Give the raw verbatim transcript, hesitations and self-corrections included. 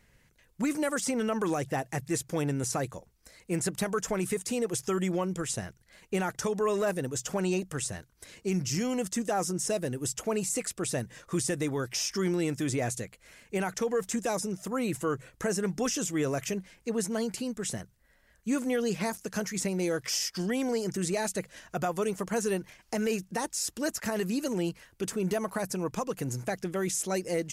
We've never seen a number like that at this point in the cycle. In September twenty fifteen, it was thirty-one percent. In October eleven, it was twenty-eight percent. In June of two thousand seven, it was twenty-six percent who said they were extremely enthusiastic. In October of two thousand three, for President Bush's re-election, it was nineteen percent. You have nearly half the country saying they are extremely enthusiastic about voting for president, and they that splits kind of evenly between Democrats and Republicans. In fact, a very slight edge